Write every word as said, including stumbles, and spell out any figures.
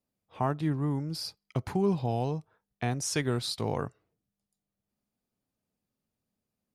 Hardy Rooms, a pool hall, and cigar store.